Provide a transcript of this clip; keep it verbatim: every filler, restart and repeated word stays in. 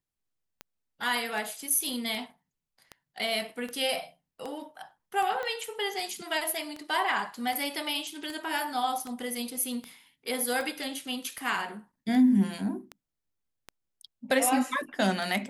Ah, eu acho que sim, né? É, porque o, provavelmente o presente não vai sair muito barato, mas aí também a gente não precisa pagar, nossa, um presente assim, exorbitantemente caro. Uhum. Um Eu precinho acho bacana, né?